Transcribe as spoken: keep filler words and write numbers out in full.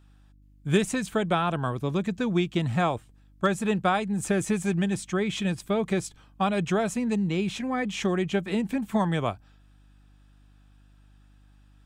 This is Fred Bodimer with a look at the week in health. President Biden says his administration is focused on addressing the nationwide shortage of infant formula.